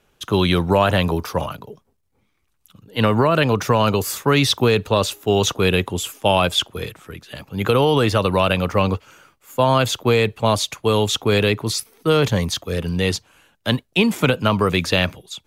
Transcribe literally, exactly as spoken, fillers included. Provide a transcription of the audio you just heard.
It's called your right-angled triangle. In a right-angled triangle, three squared plus four squared equals five squared, for example. And you've got all these other right-angled triangles. five squared plus twelve squared equals thirteen squared, and there's an infinite number of examples.